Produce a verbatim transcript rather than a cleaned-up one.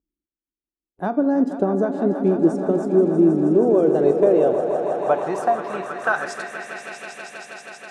Avalanche transaction fee is considerably lower than Ethereum, but recently touched